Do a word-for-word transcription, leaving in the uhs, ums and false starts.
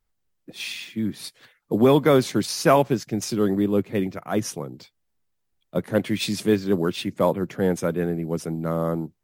shoes. Will Goes herself is considering relocating to Iceland, a country she's visited where she felt her trans identity was a non